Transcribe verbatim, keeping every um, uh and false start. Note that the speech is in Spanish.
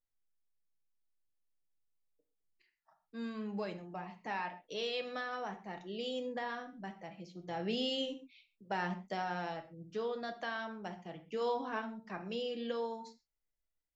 Mm, bueno, va a estar Emma, va a estar Linda, va a estar Jesús David, va a estar Jonathan, va a estar Johan, Camilo,